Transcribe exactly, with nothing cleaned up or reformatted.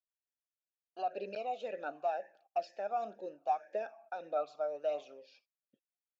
La primera germandat estava en contacte amb els valdesos.